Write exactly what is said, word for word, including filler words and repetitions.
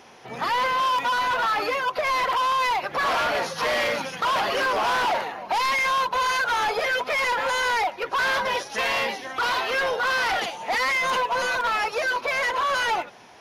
Hey Obama, you can't hide! The promise changed, but you lied! Hey Obama, you can't hide! Your promise changed, but you lied! Hey Obama, you can't hide!